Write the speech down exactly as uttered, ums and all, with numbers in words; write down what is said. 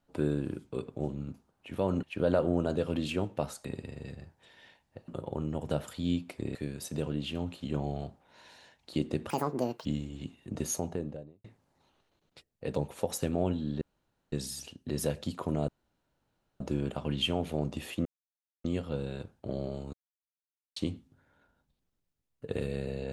peu, euh, on- tu vois, on- tu vois là où on a des religions parce que euh, au nord d'Afrique, euh, que c'est des religions qui ont, qui étaient présentes depuis des centaines d'années. Et donc forcément, les, les acquis qu'on a de la religion vont définir euh, en si.